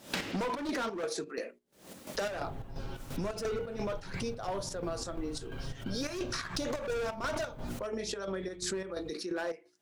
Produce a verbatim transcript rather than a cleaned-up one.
म पनि काम गर्छु प्रिय, तर म जहिले पनि म थकित अवस्थामा सम्झिन्छु। यही थाकेको बेलामा त परमेश्वरलाई मैले छुएँ भनेदेखिलाई